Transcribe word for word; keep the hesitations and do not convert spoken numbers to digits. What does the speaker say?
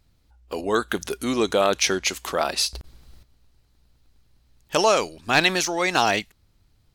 a work of the Ulaga Church of Christ. Hello, my name is Roy Knight.